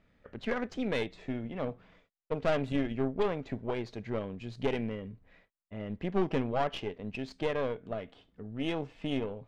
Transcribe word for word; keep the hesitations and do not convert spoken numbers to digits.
But you have a teammate who, you know, sometimes you, you're willing to waste a drone, just get him in. And people can watch it and just get a, like, a real feel